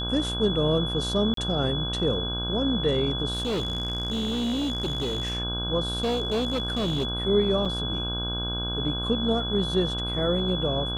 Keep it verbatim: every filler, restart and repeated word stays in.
This went on for some time till, one day, the servant who removed the dish was so overcome with curiosity that he could not resist carrying it off